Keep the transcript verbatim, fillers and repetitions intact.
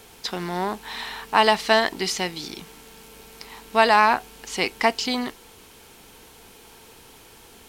à la fin de sa vie. Voilà, c'est Kathleen